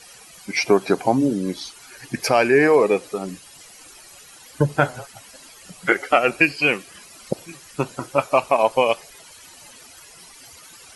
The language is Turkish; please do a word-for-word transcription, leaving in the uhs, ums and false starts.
üç dört yapamıyor muyuz? İtalya'ya orası hani. Kardeşim. Ama